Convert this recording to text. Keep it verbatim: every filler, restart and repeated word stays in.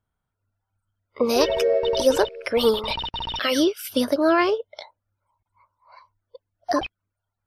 Nick, you look green. Are you feeling alright? Uh,